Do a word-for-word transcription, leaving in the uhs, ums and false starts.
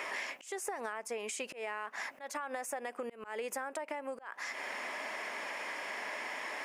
ရှစ်ဆယ့်ငါးကြိမ်ရှိခဲ့ရာ၂၀၂၂ခုနှစ်မှာလေကြောင်းတိုက်ခိုက်မှုက